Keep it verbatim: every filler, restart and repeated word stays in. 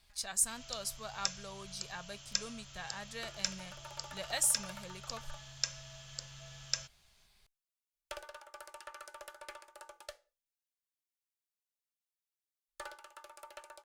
Tsar Santos ƒe ablɔwo dzi abe kilomita adre ene le esime helikɔpta